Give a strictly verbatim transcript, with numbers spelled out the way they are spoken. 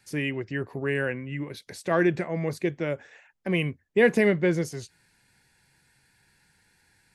see with your career, and you started to almost get the, I mean, the entertainment business is